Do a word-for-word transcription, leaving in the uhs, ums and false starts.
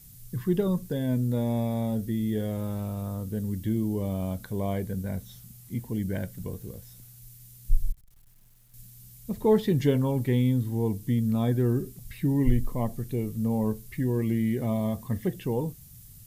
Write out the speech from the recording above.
If we don't, then uh, the uh, then we do uh, collide, and that's equally bad for both of us. Of course, in general, games will be neither purely cooperative nor purely uh, conflictual.